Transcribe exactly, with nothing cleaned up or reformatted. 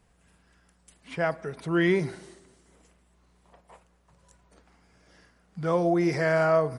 chapter three. Though we have